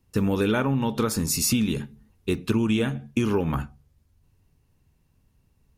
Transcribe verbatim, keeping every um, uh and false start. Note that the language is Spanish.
Se modelaron otras en Sicilia, Etruria y Roma.